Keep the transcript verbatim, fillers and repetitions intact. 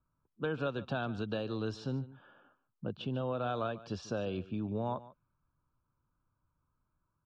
There's other times a day to listen, but you know what I like to say, if you want